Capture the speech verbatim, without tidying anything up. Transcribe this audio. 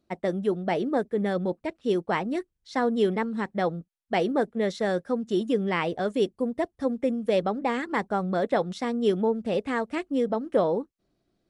tận dụng bảy M K N một cách hiệu quả nhất. Sau nhiều năm hoạt động, bảy M K N S không chỉ dừng lại ở việc cung cấp thông tin về bóng đá mà còn mở rộng sang nhiều môn thể thao khác như bóng rổ,